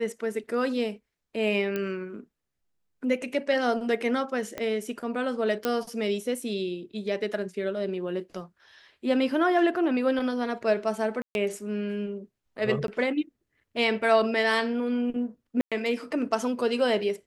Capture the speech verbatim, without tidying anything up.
después de que, oye, eh, de que qué pedo, de que no, pues eh, si compro los boletos me dices y, y ya te transfiero lo de mi boleto. Y ella me dijo, no, ya hablé con mi amigo y no nos van a poder pasar porque es un evento uh-huh. premium, eh, pero me dan un, me, me dijo que me pasa un código de diez